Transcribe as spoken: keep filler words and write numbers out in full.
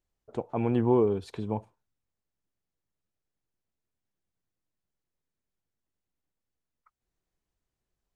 Attends, à mon niveau, euh, excuse-moi.